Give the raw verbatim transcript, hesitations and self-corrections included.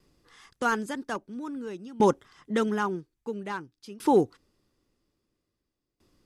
Toàn dân tộc muôn người như một, đồng lòng cùng Đảng, Chính phủ.